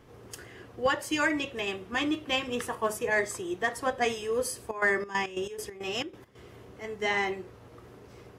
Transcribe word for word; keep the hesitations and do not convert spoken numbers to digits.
What's your nickname? My nickname is ako si R C. That's what I use for my username. And then,